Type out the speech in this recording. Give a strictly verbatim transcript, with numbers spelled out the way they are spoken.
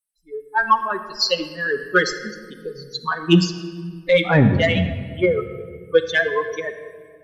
I'm not like to say Merry Christmas because it's my least favorite day of the year, which I will get